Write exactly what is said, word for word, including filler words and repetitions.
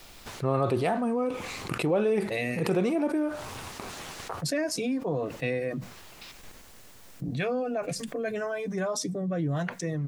No, no te llama igual, porque igual es eh, entretenida la pega. O sea, sí, pues, eh, yo la razón por la que no me había tirado así como para ayudante